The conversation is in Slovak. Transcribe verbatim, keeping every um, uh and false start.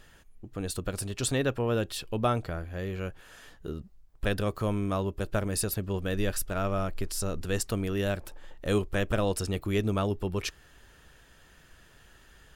Úplne sto percent. Čo sa nedá povedať o bankách, hej, že pred rokom alebo pred pár mesiacmi bol v médiách správa, keď sa dvesto miliárd eur prepralo cez nejakú jednu malú pobočku.